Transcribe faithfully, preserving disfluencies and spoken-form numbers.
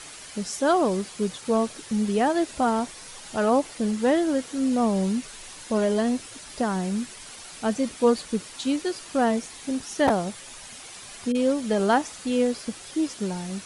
The souls which walk in the other path are often very little known for a length of time, as it was with Jesus Christ Himself, till the last years of His life.